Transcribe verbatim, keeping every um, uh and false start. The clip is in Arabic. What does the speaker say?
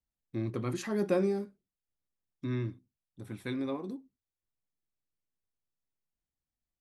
مم، طب ما فيش حاجة تانية؟ امم ده في الفيلم ده برضو؟